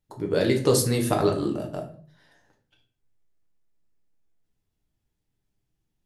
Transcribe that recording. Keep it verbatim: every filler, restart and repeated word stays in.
بيبقى ليه تصنيف على ال...